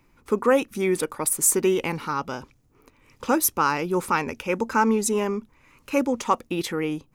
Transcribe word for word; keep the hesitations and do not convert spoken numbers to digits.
for great views across the city and harbour. Close by, you'll find the Cable Car Museum, Cable Top Eatery,